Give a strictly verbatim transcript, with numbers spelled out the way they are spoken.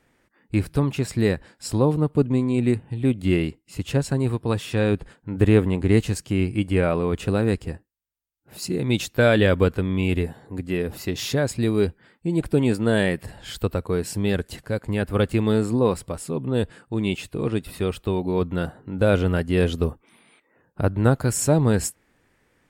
И в том числе словно подменили людей, сейчас они воплощают древнегреческие идеалы о человеке. Все мечтали об этом мире, где все счастливы, и никто не знает, что такое смерть, как неотвратимое зло, способное уничтожить все, что угодно, даже надежду. Однако самое